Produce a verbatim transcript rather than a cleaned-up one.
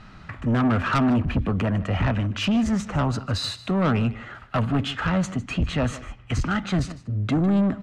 number of how many people get into heaven. Jesus tells a story of which tries to teach us it's not just doing